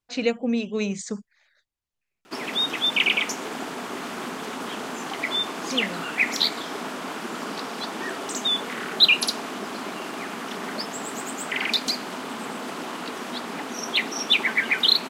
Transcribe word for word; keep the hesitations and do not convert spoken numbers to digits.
Compartilha comigo isso. Sim.